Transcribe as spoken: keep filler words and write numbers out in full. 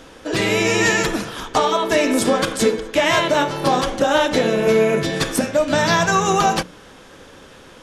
Believe all things work together for the good. So no matter what